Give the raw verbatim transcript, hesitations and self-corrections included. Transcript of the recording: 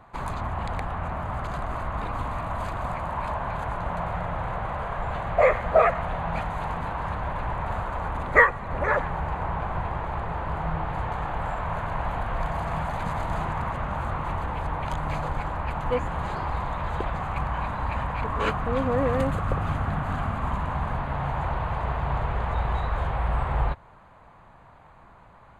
This. Hurry, hurry, hurry.